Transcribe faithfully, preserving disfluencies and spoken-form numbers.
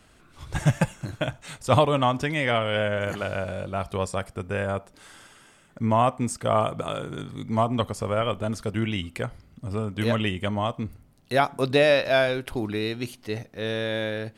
Så har du en annen ting jeg har lært du har sagt, det er at maten, skal, maten dere serverer, den skal du like. Altså, du ja. må like maten. Ja, og det er utrolig viktig. Eh,